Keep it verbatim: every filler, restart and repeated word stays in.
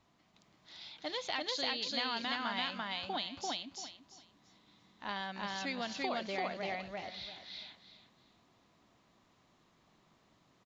And this actually, and this actually now I'm at, now my, I'm at my point, point um, um, three one four there, there in red.